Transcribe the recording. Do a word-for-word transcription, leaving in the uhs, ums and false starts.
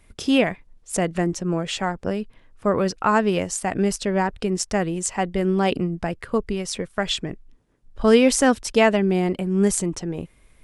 "Here," said Ventimore sharply, for it was obvious that Mister Rapkin's studies had been lightened by copious refreshment. "Pull yourself together, man, and listen to me.